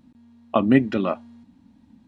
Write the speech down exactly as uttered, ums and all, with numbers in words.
Amygdala.